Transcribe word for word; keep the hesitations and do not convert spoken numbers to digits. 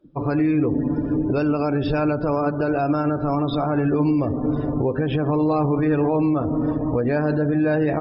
خليله بلغ الرسالة وأدى الأمانة ونصح للأمة وكشف الله به الغمة وجاهد في الله